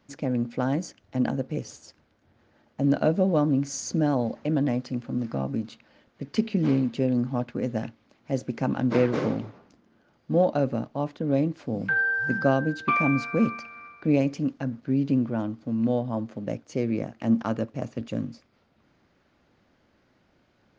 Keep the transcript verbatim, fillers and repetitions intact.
carrying flies and other pests, and the overwhelming smell emanating from the garbage, particularly during hot weather, has become unbearable. Moreover, after rainfall, the garbage becomes wet, creating a breeding ground for more harmful bacteria and other pathogens.